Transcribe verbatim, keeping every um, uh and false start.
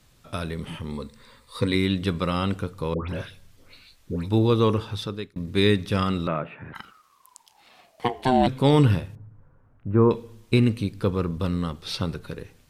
आल मोहम्मद। खलील जबरान का कौल है कि बुग़्ज़ और हसद एक बेजान लाश है, फिर तुम कौन है जो इनकी कब्र बनना पसंद करे।